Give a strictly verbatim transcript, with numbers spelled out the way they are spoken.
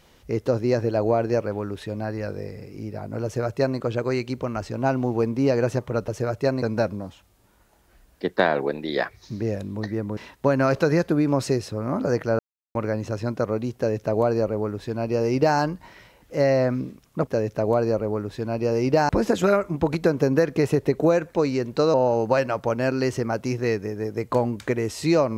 estos días de la Guardia Revolucionaria de Irán. Hola Sebastián, Nico Yacoy, equipo nacional, muy buen día, gracias por hasta Sebastián entendernos. ¿Qué tal? Buen día. Bien, muy bien, muy bien. Bueno, estos días tuvimos eso, ¿no? La declaración de organización terrorista de esta Guardia Revolucionaria de Irán. Eh, no, de esta Guardia Revolucionaria de Irán. ¿Puedes ayudar un poquito a entender qué es este cuerpo y en todo, bueno, ponerle ese matiz de, de, de, de concreción